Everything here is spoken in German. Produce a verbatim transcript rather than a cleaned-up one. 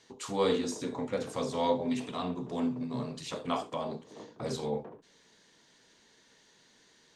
Tour, hier ist die komplette Versorgung, ich bin angebunden und ich habe Nachbarn. Also